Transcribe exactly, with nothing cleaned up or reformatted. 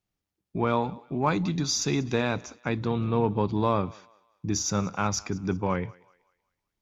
Well, why did you say that I don't know about love? The sun asked the boy.